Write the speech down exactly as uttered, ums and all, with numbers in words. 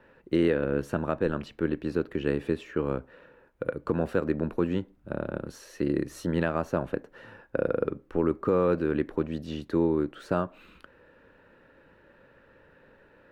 Et euh, ça me rappelle un petit peu l'épisode que j'avais fait sur euh, comment faire des bons produits. Euh, c'est similaire à ça en fait. Euh, pour le code, les produits digitaux, tout ça.